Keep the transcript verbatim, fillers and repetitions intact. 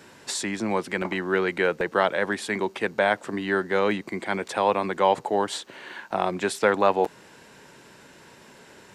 season was going to be really good. They brought every single kid back from a year ago. You can kind of tell it on the golf course, um, just their level.